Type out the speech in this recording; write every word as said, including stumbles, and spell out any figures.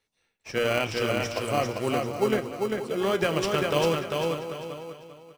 של המשפחה וכו' וכו', זה לא יודע משכנתאות,